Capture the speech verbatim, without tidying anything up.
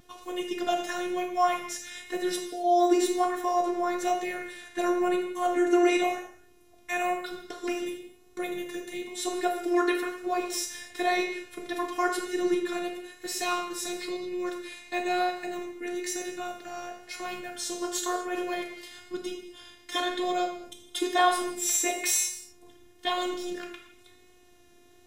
When you think about Italian white wines, that there's all these wonderful other wines out there that are running under the radar and are completely bringing it to the table. So we've got four different whites today from different parts of Italy, kind of the south, the central, the north, and uh, and I'm really excited about uh, trying them. So let's start right away with the Cannadora two thousand six Valentina.